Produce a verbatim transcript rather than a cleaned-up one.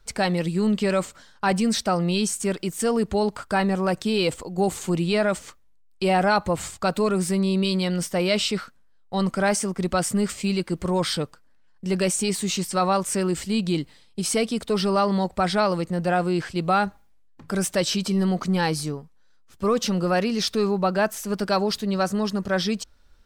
камер-юнкеров, один шталмейстер и целый полк камер-лакеев, гоффурьеров и арапов, в которых за неимением настоящих он красил крепостных филек и прошек. Для гостей существовал целый флигель, и всякий, кто желал, мог пожаловать на даровые хлеба к расточительному князю. Впрочем, говорили, что его богатство таково, что невозможно прожить